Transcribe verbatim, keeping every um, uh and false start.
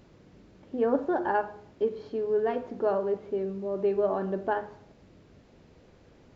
he also asked if she would like to go out with him while they were on the bus